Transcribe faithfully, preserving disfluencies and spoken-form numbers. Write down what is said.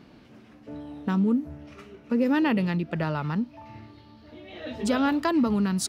Namun, bagaimana dengan di pedalaman? Jangankan bangunan